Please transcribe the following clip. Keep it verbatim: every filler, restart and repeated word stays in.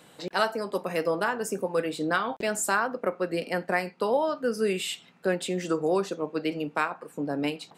Ela tem um topo arredondado, assim como o original, pensado para poder entrar em todos os cantinhos do rosto, para poder limpar profundamente.